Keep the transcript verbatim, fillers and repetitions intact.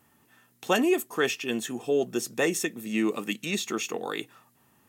Plenty of Christians who hold this basic view of the Easter story